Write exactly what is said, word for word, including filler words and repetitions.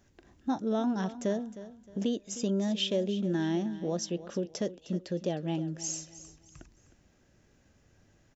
Not long after, lead singer Shirley Nye was recruited into their ranks.